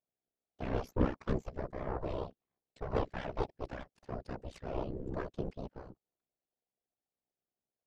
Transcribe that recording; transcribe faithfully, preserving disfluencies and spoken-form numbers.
There is no conceivable way to revive it without thought of betraying working people.